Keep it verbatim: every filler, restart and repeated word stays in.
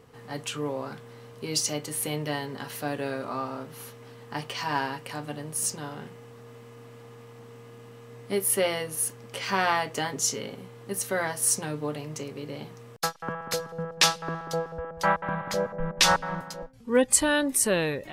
a drawer. You just had to send in a photo of a car covered in snow. It says Ka Danche. It's for a snowboarding D V D. Return to